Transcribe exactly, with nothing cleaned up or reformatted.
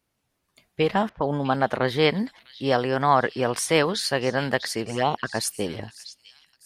Pere fou nomenat regent i Elionor i els seus s'hagueren d'exiliar a Castella.